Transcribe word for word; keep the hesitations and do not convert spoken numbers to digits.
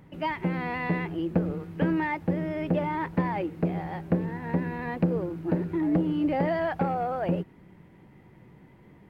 Itu mata jaya aku.